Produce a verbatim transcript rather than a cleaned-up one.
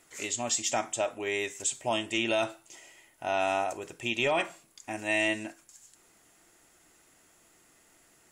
is nicely stamped up with the supply and dealer uh, with the P D I, and then